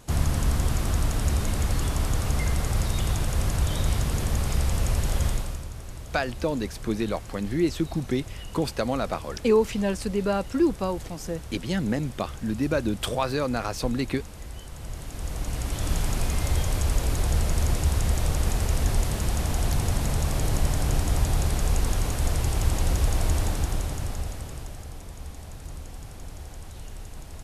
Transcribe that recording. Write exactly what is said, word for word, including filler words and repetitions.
Pas le temps d'exposer leur point de vue et se couper constamment la parole. Et au final, ce débat a plu ou pas aux Français? Eh bien, même pas. Le débat de trois heures n'a rassemblé que...